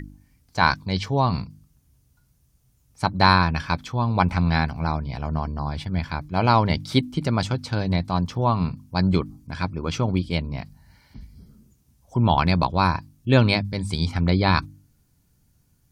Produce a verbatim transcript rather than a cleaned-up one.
จากในช่วงสัปดาห์นะครับช่วงวันทำงานของเราเนี่ยเรานอนน้อยใช่ไหมครับแล้วเราเนี่ยคิดที่จะมาชดเชยในตอนช่วงวันหยุดนะครับหรือว่าช่วงวีคเอนด์เนี่ยคุณหมอเนี่ยบอกว่าเรื่องนี้เป็นสิ่งที่ทำได้ยาก